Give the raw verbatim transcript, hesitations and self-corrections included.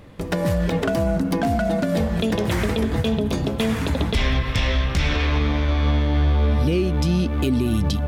Lady a lady.